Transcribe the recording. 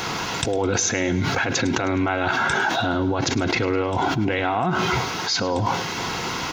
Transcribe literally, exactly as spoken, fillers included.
all the same pattern, doesn't matter uh, what material they are. So